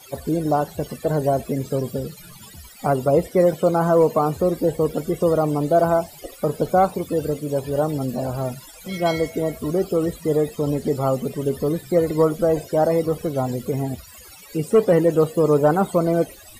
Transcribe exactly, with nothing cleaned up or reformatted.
और तीन लाख सतहत्तर हज़ार तीन सौ रुपये। आज बाईस कैरेट सोना है वो पाँच सौ रुपये सौ प्रति सौ ग्राम मंदा रहा और पचास रुपये प्रति दस ग्राम मंदा रहा। जान लेते हैं टुडे चौबीस कैरेट सोने के भाव। तो टुडे चौबीस कैरेट गोल्ड प्राइस क्या रहे दोस्तों जान लेते हैं। इससे पहले दोस्तों रोजाना सोने में